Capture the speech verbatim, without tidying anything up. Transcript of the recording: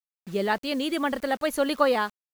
எல்லாத்தையும் நீதிமன்றத்துல போய் சொல்லிக்கோயா.